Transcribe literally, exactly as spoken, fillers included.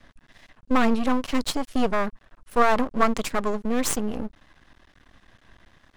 Mind you don't catch the fever, for I don't want the trouble of nursing you.